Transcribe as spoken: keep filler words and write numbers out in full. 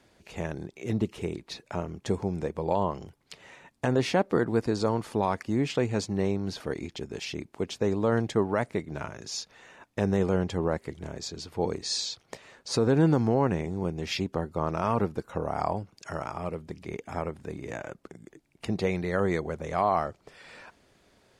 can indicate um, to whom they belong. And the shepherd with his own flock usually has names for each of the sheep, which they learn to recognize, and they learn to recognize his voice. So that in the morning, when the sheep are gone out of the corral, or out of the gate, out of the uh, contained area where they are,